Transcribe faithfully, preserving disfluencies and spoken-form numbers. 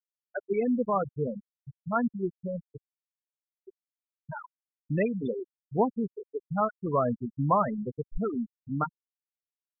At the end of our journey, it's time to return to the now, namely, what is it that characterizes mind as opposed to matter?